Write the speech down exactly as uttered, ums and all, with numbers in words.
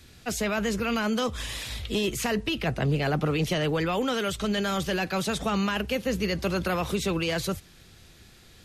Se va desgranando y salpica también a la provincia de Huelva. Uno de los condenados de la causa es Juan Márquez, es director de Trabajo y Seguridad Social.